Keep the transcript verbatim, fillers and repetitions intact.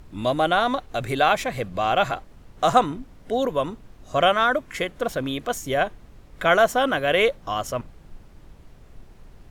मम नाम अभिलाषहेब्बारः। अहं पूर्वं होरनाडुक्षेत्रसमीपस्य कळसनगरे आसम्।